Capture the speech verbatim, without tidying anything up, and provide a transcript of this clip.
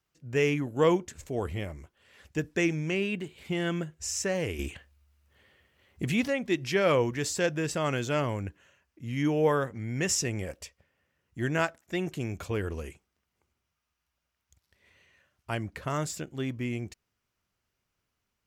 they wrote for him, that they made him say. If you think that Joe just said this on his own, you're missing it. You're not thinking clearly. I'm constantly being